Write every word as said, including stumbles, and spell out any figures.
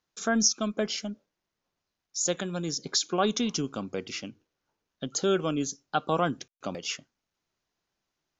friends competition. Second one is exploitative competition. And third one is apparent competition.